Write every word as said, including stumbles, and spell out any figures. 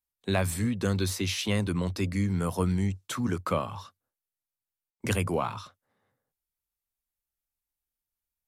La vue d'un de ces chiens de Montaigu me remue tout le corps. Grégoire.